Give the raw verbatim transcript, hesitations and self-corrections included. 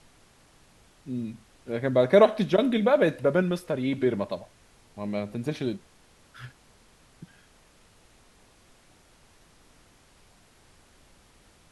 امم لكن بعد كده رحت الجنجل بقى، بقيت ببان مستر يي بيرما طبعا. ما ما تنساش ال-